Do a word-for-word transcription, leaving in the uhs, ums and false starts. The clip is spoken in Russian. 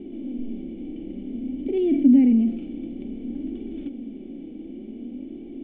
Привет, сударыня.